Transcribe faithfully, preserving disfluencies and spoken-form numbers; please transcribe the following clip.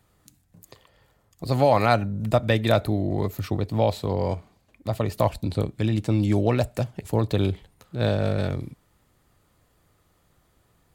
Og så var den der, begge de to for så vidt var så, i hvert fall i starten, så veldig litt sånn jålete i forhold til eh,